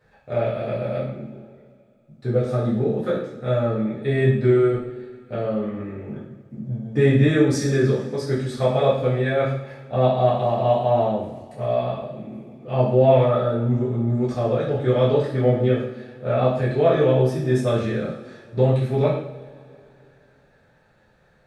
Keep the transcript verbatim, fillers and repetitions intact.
euh, te mettre à niveau, en fait, euh, et de euh, d'aider aussi les autres, parce que tu ne seras pas la première à, à, à, à, à, à avoir un nouveau, un nouveau travail. Donc, il y aura d'autres qui vont venir euh, après toi. Il y aura aussi des stagiaires. Donc, il faudra